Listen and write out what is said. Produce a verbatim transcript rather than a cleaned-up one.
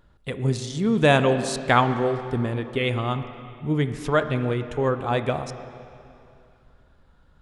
"It was you then, old scoundrel," demanded Gahan, moving threateningly toward Igost.